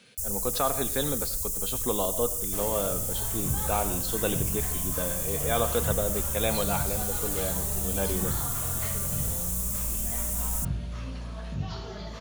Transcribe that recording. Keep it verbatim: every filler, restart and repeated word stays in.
انا ما كنتش عارف الفيلم، بس كنت بشوف له لقطات، اللي هو بشوف ال- بتاع السودا اللي بتلف دي، ده ايه إيه علاقتها بقى بالكلام والاحلام ده كله يعني، السيناريو ده؟